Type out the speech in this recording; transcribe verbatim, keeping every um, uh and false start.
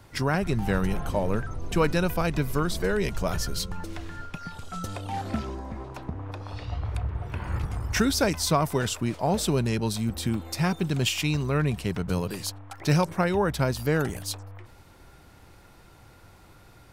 Dragon variant caller to identify diverse variant classes. TrueSight software suite also enables you to tap into machine learning capabilities to help prioritize variants.